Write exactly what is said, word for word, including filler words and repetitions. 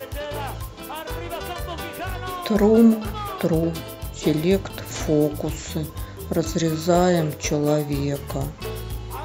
Трум-трум. Селект фокусы. Разрезаем человека.